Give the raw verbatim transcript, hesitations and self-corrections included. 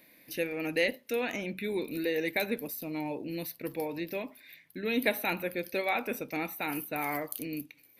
ci avevano detto, e in più le, le case costano uno sproposito. L'unica stanza che ho trovato è stata una stanza mh,